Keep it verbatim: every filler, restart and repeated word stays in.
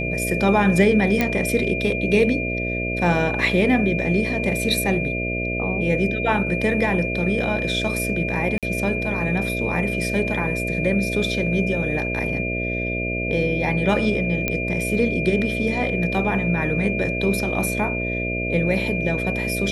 بس طبعا زي ما ليها تأثير إيكا- إيجابي، فأحيانا بيبقى ليها تأثير سلبي. اه. هي دي طبعا بترجع للطريقة الشخص بيبقى عارف يسيطر على نفسه وعارف يسيطر على استخدام السوشيال ميديا ولا لأ يعني. إيه يعني رأيي إن التأثير الإيجابي فيها إن طبعا المعلومات بقت توصل أسرع. الواحد لو فتح السوشيال